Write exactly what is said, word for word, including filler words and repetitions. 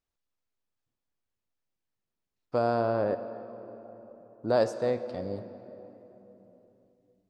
ف لا استاك يعني.